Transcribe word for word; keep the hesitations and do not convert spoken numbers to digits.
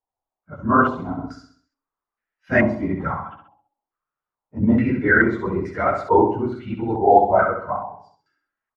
have mercy on us. Thanks be to God. In many and various ways, God spoke to his people of old by the prophets.